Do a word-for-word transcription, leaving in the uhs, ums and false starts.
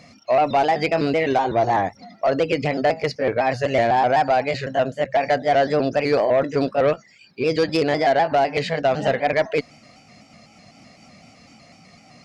और बालाजी का मंदिर लाल बना है। और देखिए झंडा किस प्रकार से लहरा रहा है। बागेश्वर धाम सरकार का जरा जूम करिए और जूम करो। ये जो जी नजारा बागेश्वर धाम सरकार का